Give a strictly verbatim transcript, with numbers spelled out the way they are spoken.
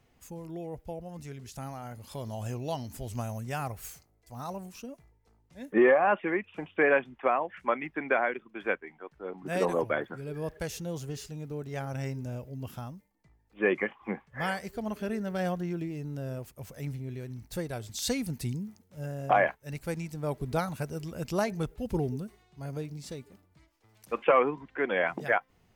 voor Laura Palmer? Want jullie bestaan eigenlijk gewoon al heel lang. Volgens mij al een jaar of twaalf of zo. Hè? Ja, zoiets. Sinds tweeduizend twaalf. Maar niet in de huidige bezetting. Dat uh, moet nee, ik er dan wel bij zeggen. Jullie hebben wat personeelswisselingen door de jaren heen uh, ondergaan. Zeker. Maar ik kan me nog herinneren, wij hadden jullie in, uh, of, of een van jullie in twintig zeventien. Uh, ah, ja. En ik weet niet in welke hoedanigheid. Het, het lijkt me popronde, maar weet ik niet zeker. Dat zou heel goed kunnen, ja. ja. ja.